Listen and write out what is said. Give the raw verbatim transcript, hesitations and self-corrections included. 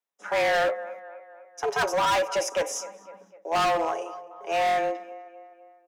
prayer, sometimes life just gets lonely, and